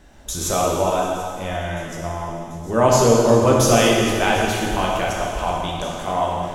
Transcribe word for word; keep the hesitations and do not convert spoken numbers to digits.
This out a lot, and um, we're also, our website is bad history podcast dot podbean dot com.